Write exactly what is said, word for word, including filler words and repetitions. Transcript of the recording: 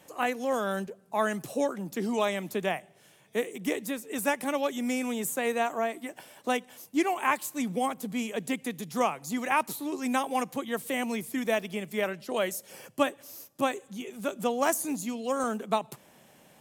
I learned are important to who I am today. It, it just, is that kind of what you mean when you say that, right? Like, you don't actually want to be addicted to drugs. You would absolutely not want to put your family through that again if you had a choice. But, but you, the, the lessons you learned about